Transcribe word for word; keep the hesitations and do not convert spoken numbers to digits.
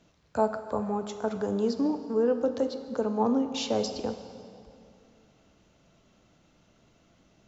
как помочь организму выработать гормоны счастья